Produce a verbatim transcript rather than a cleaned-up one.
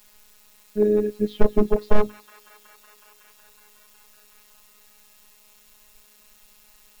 C'est surtout pour ça.